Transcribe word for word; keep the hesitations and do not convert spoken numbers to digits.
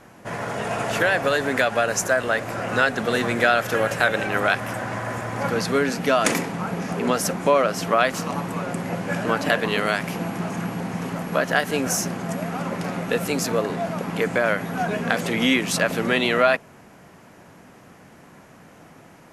Sure, I believe in God, but I started like not to believe in God after what happened in Iraq. Because where is God? He must support us, right? And what happened in Iraq. But I think that things will get better after years, after many Iraq.